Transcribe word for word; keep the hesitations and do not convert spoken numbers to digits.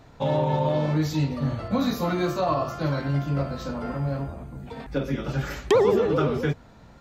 ああ嬉しいね。もしそれでさステアが人気になったりしたら俺もやろうかな。じゃあ次私。そうすると多分